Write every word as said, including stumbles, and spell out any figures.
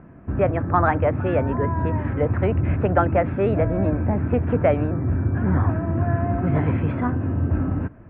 Il est venu reprendre un café et a négocié. Le truc, c'est que dans le café, il avait mis une pincée de kétamine. Non, vous avez fait ça?